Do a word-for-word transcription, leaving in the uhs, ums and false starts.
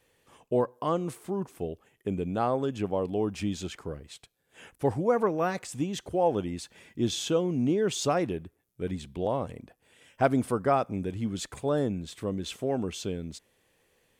or unfruitful in the knowledge of our Lord Jesus Christ. For whoever lacks these qualities is so nearsighted that he's blind, having forgotten that he was cleansed from his former sins.